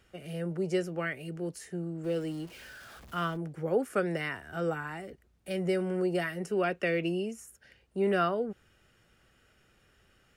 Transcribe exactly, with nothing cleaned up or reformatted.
And we just weren't able to really um, grow from that a lot. And then when we got into our thirties, you know,